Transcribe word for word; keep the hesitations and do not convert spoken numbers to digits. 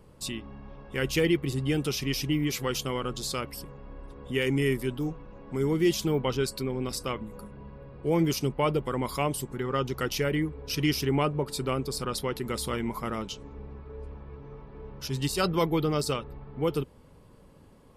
и ачарьи президента Шри Шри Виш Вайшнава Раджасабхи. Я имею в виду моего вечного божественного наставника. Ом Вишнупада Парамахамсу Паривраджакачарью Шри Шримад Бхактисиданта Сарасвати Госвами Махараджа. шестьдесят два года назад в этот